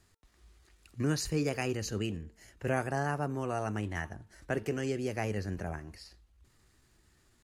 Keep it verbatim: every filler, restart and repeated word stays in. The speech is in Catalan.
No es feia gaire sovint, però agradava molt a la mainada, perquè no hi havia gaires entrebancs.